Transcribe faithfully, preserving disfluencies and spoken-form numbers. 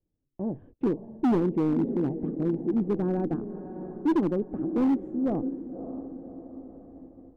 哦，就毅然决然出来打官司，一直打打打，你懂得打官司哦。